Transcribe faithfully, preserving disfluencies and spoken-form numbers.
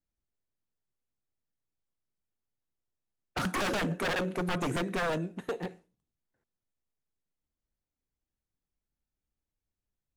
เกินเกินคือโปรเจกต์เส้นเกิน